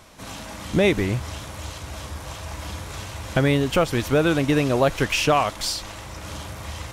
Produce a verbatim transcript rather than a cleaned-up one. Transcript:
Maybe. I mean, trust me, it's better than getting electric shocks.